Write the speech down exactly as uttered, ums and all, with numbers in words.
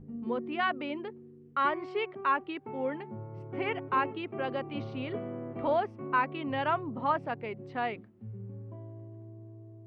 मोतियाबिंद आंशिक आकि पूर्ण, स्थिर आकि प्रगतिशील, ठोस आकि नरम भऽ सकैत छैक।